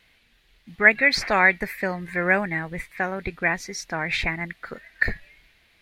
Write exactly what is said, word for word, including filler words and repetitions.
Breger starred the film "Verona" with fellow Degrassi star Shannon Kook.